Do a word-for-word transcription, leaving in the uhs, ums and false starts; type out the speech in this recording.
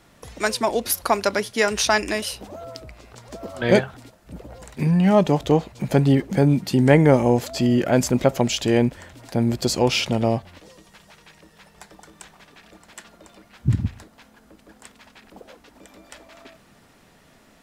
manchmal Obst kommt, aber hier anscheinend nicht. Nee. Äh, ja, doch, doch. Wenn die, wenn die Menge auf die einzelnen Plattformen stehen, dann wird das auch schneller.